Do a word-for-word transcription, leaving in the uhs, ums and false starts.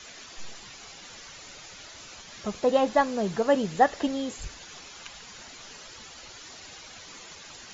Повторяй за мной, говори: заткнись.